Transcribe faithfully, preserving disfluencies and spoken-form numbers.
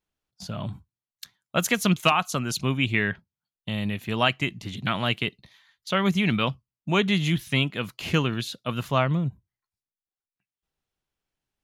So let's get some thoughts on this movie here. And if you liked it, did you not like it? Starting with you, Nabil. What did you think of Killers of the Flower Moon?